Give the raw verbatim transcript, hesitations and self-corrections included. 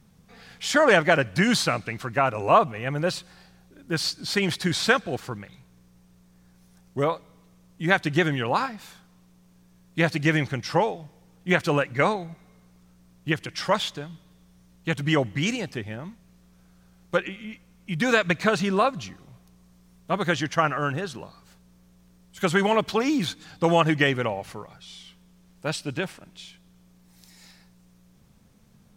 Surely I've got to do something for God to love me. I mean, this, this seems too simple for me. Well, you have to give him your life. You have to give him control. You have to let go. You have to trust him. You have to be obedient to him. But you, you do that because he loved you, not because you're trying to earn his love. It's because we want to please the one who gave it all for us. That's the difference.